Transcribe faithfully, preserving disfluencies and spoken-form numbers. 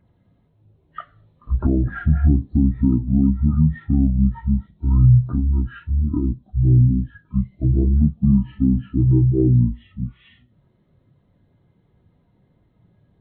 Also supplies advisory services and internationally acknowledged economic research and analysis.